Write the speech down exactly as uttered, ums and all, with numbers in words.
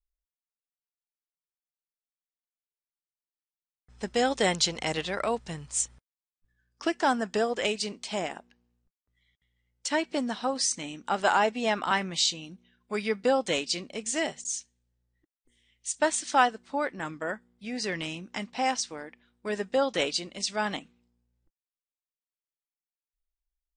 The Build Engine editor opens. Click on the Build Agent tab. Type in the hostname of the I B M iMachine where your Build Agent exists. Specify the port number, username, and password where the Build Agent is running.